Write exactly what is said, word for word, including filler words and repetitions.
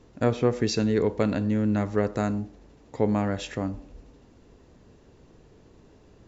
Ellsworth recently opened A New Navratan Korma Restaurant